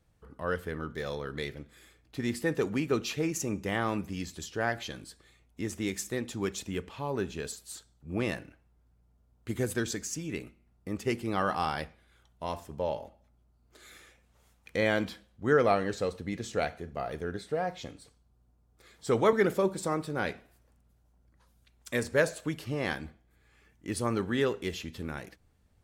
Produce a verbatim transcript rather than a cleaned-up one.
R F M or Bill or Maven, to the extent that we go chasing down these distractions is the extent to which the apologists win, because they're succeeding in taking our eye off the ball. And we're allowing ourselves to be distracted by their distractions. So what we're going to focus on tonight, as best we can, is on the real issue tonight.